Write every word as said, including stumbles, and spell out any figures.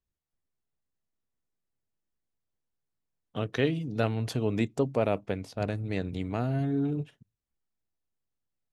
Ok, dame un segundito para pensar en mi animal.